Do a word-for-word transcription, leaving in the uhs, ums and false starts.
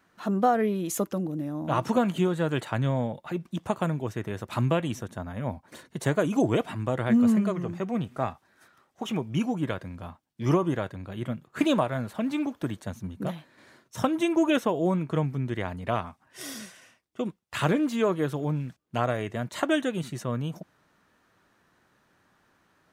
반발이 있었던 거네요. 아프간 기여자들 자녀 입학하는 것에 대해서 반발이 있었잖아요. 제가 이거 왜 반발을 할까 음. 생각을 좀 해보니까 혹시 뭐 미국이라든가 유럽이라든가 이런 흔히 말하는 선진국들 있지 않습니까? 네. 선진국에서 온 그런 분들이 아니라 좀 다른 지역에서 온 나라에 대한 차별적인 시선이